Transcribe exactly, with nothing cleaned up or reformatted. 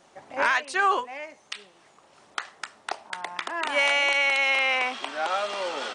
¡Achú! ¡Yay!